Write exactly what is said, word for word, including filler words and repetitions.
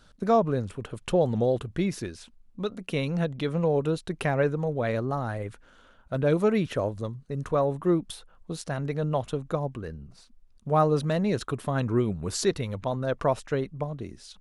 The goblins would have torn them all to pieces, but the king had given orders to carry them away alive, and over each of them, in twelve groups, was standing a knot of goblins, while as many as could find room were sitting upon their prostrate bodies.